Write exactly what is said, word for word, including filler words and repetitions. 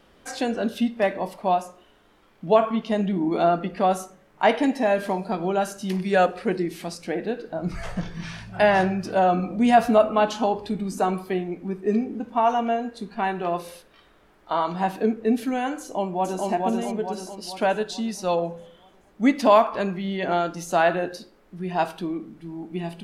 Questions and feedback, of course, what we can do, uh, because I can tell from Carola's team we are pretty frustrated um, and um, we have not much hope to do something within the parliament to kind of um, have influence on what is on happening what is, with this strategy. So we talked and we uh, decided we have to do we have to